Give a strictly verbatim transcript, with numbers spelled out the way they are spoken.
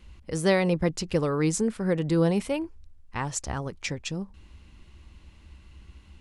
"Is there any particular reason for her to do anything?" asked Alec Churchill.